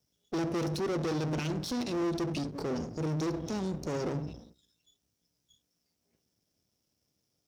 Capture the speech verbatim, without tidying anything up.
L'apertura delle branchie è molto piccola, ridotta a un poro.